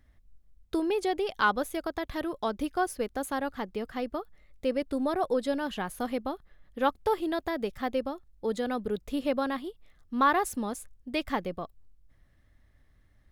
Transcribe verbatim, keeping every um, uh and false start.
ତୁମେ ଯଦି ଆବଶ୍ୟକତାଠାରୁ ଅଧିକ ଶ୍ୱେତସାର ଖାଦ୍ୟ ଖାଇବ, ତେବେ ତୁମର ଓଜନ ହ୍ରାସ ହେବ, ରକ୍ତହୀନତା ଦେଖାଦେବ, ଓଜନ ବୃଦ୍ଧି ହେବ ନାହିଁ, ମାରାସ୍ମସ୍ ଦେଖାଦେବ ।